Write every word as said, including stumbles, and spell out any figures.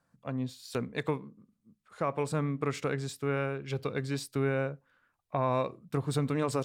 ani jsem, jako chápal jsem, proč to existuje, že to existuje a trochu jsem to měl za